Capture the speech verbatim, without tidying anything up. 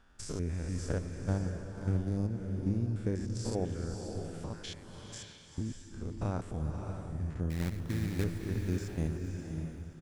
So he said that a young green-faced soldier reached the platform and permanently lifted his hand.